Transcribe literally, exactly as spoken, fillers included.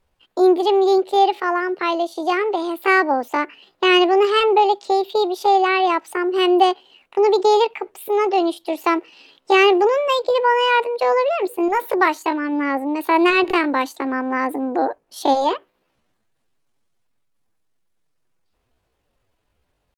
indirim linkleri falan paylaşacağım bir hesap olsa, yani bunu hem böyle keyfi bir şeyler yapsam hem de bunu bir gelir kapısına dönüştürsem, yani bununla ilgili bana yardımcı olabilir misin? Nasıl başlamam lazım? Mesela nereden başlamam lazım bu şeye?